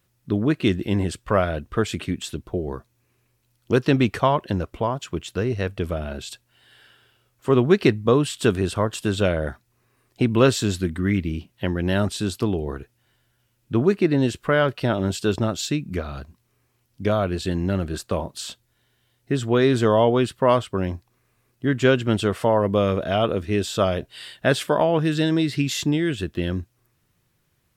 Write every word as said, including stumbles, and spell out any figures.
The wicked in his pride persecutes the poor. Let them be caught in the plots which they have devised. For the wicked boasts of his heart's desire. He blesses the greedy and renounces the Lord. The wicked in his proud countenance does not seek God. God is in none of his thoughts. His ways are always prospering. Your judgments are far above, out of his sight. As for all his enemies, he sneers at them.